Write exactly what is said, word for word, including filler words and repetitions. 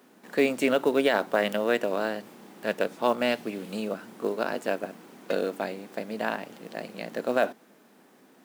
คือจริงๆแล้วกูก็อยากไปนะเว้ยแต่ว่าแต่แต่พ่อแม่กูอยู่นี่ว่ะกูก็อาจจะแบบเออไปไปไม่ได้หรืออะไรเงี้ยแต่ก็แบบ